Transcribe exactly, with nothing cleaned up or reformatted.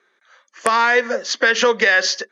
five special guests